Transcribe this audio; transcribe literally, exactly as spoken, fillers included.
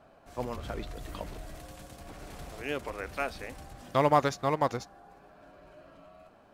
¿Cómo nos ha visto este hijo? Ha venido por detrás, eh. No lo mates, no lo mates.